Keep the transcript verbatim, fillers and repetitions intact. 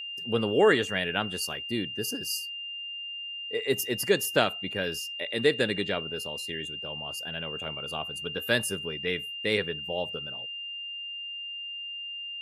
when the Warriors ran it, I'm just like, dude, this is it's it's good stuff because and they've done a good job with this all series with Domas. And I know we're talking about his offense, but defensively, they've they have involved them in all.